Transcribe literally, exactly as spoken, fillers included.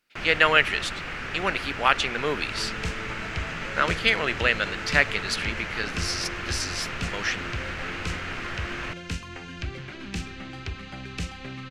He had no interest. He wanted to keep watching the movies. Now, we can't really blame it on the tech industry because this is, this is motion